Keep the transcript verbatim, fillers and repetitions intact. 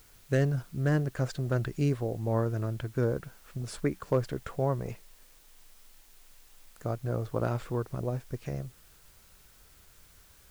Then men accustomed unto evil more than unto good, from the sweet cloister tore me. God knows what afterward my life became.